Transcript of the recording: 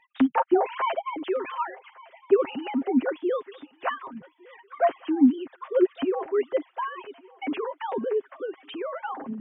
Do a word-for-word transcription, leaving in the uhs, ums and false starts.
Keep up your head and your heart, your hands and your heels keep down. Press your knees close to your horse's side and your elbows close to your own.